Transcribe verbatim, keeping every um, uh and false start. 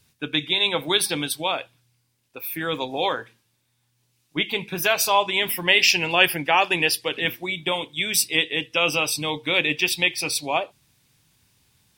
The beginning of wisdom is what? The fear of the Lord. We can possess all the information in life and godliness, but if we don't use it, it does us no good. It just makes us what?